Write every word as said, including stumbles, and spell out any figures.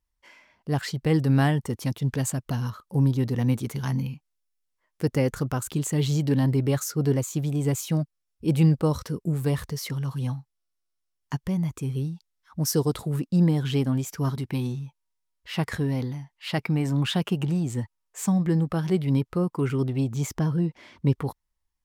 L'archipel de Malte tient une place à part au milieu de la Méditerranée. Peut-être parce qu'il s'agit de l'un des berceaux de la civilisation et d'une porte ouverte sur l'Orient. À peine atterri, on se retrouve immergé dans l'histoire du pays. Chaque ruelle, chaque maison, chaque église semble nous parler d'une époque aujourd'hui disparue, mais pour